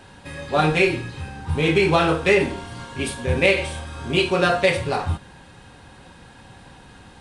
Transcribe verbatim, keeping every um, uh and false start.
One day, maybe one of them is the next Nikola Tesla.